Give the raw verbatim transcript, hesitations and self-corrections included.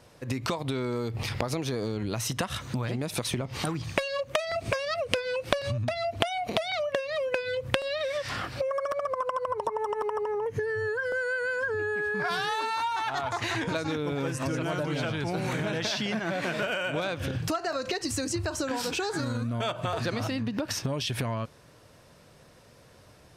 Des cordes, euh, par exemple j'ai euh, la sitar, ouais. J'aime bien faire celui-là. Ah oui. Là de... On passe de l'Inde au Japon et à la Chine. Ouais. Toi, Davodka, tu sais aussi faire ce genre de choses euh, ou... Non. Jamais essayé de beatbox? Non, je sais faire.